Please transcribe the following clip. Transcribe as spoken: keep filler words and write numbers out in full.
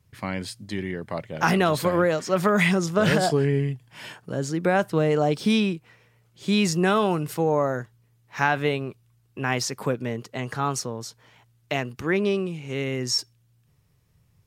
finds due to your podcast. I know, for reals, for reals. But Leslie, Leslie Brathwaite, like he, he's known for having nice equipment and consoles, and bringing his